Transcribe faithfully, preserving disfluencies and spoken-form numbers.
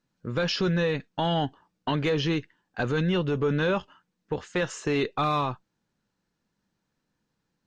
Vachonnet En engagé à venir de bonne heure pour faire ses… Ah !